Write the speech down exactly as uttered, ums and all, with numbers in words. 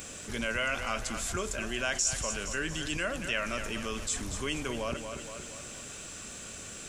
We're going to learn how to float and relax for the very beginner. They are not able to go in the water.